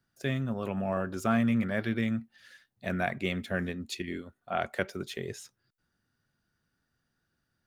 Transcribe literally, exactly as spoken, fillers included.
thing, a little more designing and editing, and that game turned into uh, Cut to the Chase.